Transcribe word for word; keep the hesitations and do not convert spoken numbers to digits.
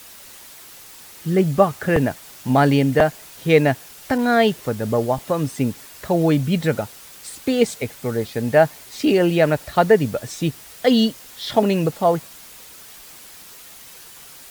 ꯂꯩꯕꯥꯛ ꯈꯔꯅ ꯃꯥꯂꯦꯝꯗ ꯍꯦꯟꯅ ꯇꯉꯥꯏꯐꯗꯕ ꯋꯥꯐꯝꯁꯤꯡ ꯊꯑꯣꯏꯕꯤꯗ꯭ꯔꯒ ꯁ꯭ꯄꯦꯁ ꯑꯦꯛꯁꯄ꯭ꯂꯣꯔꯦꯁꯟꯗ ꯁꯦꯜ ꯌꯥꯝꯅ ꯊꯥꯗꯔꯤꯕ ꯑꯁꯤ ꯑꯩ ꯁꯥꯎꯅꯤꯡꯕ ꯐꯥꯎꯏ꯫